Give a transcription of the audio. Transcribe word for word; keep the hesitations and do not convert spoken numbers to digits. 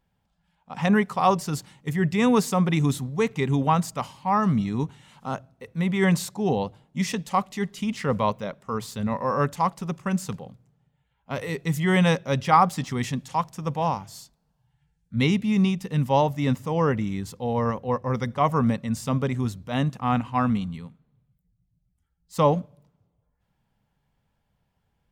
Uh, Henry Cloud says, if you're dealing with somebody who's wicked, who wants to harm you, uh, maybe you're in school, you should talk to your teacher about that person or, or, or talk to the principal. Uh, if you're in a, a job situation, talk to the boss. Maybe you need to involve the authorities or, or, or the government in somebody who's bent on harming you. So,